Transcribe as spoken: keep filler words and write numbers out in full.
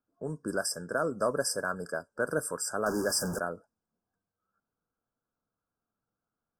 un pilar central d'obra ceràmica per reforçar la biga central.